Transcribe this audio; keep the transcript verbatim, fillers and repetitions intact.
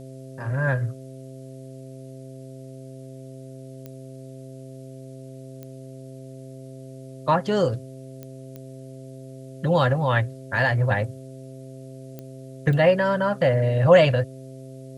À, có chứ. Đúng rồi, đúng rồi, phải là như vậy. Phim đấy nó nó về hố đen rồi.